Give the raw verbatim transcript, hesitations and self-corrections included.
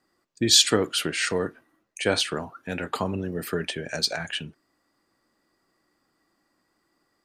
These strokes were short, gestural, and are commonly referred to as action.